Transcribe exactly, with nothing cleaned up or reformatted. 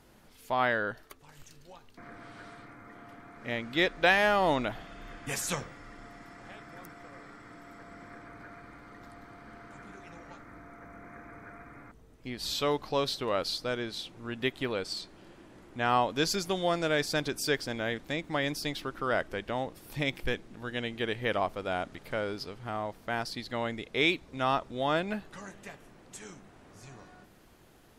Fire. And get down. Yes, sir. He's so close to us. That is ridiculous. Now, this is the one that I sent at six, and I think my instincts were correct. I don't think that we're going to get a hit off of that because of how fast he's going. The eight, not one. Correct depth, two, zero.